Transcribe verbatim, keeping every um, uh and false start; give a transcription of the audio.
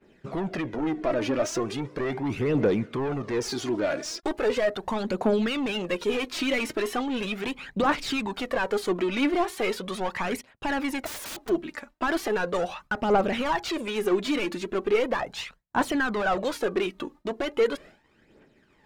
Contribui para a geração de emprego e renda em torno desses lugares. O projeto conta com uma emenda que retira a expressão livre do artigo que trata sobre o livre acesso dos locais para a visitação pública. Para o senador, a palavra relativiza o direito de propriedade. A senadora Augusta Brito, do P T do